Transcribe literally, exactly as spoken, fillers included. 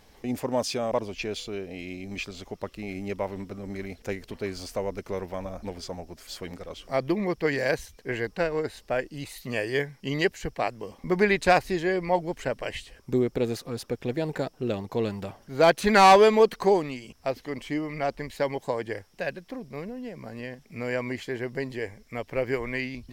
Informacja bardzo cieszy i myślę, że chłopaki niebawem będą mieli, tak jak tutaj została deklarowana, nowy samochód w swoim garażu. A dumą to jest, że ta O S P istnieje i nie przepadło, bo byli czasy, że mogło przepaść. Były prezes O S P Klewianka Leon Kolenda. Zaczynałem od koni, a skończyłem na tym samochodzie. Wtedy trudno, no nie ma, nie? No ja myślę, że będzie naprawiony i